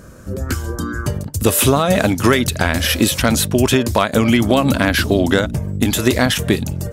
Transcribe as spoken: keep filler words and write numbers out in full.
The fly and grate ash is transported by only one ash auger into the ash bin.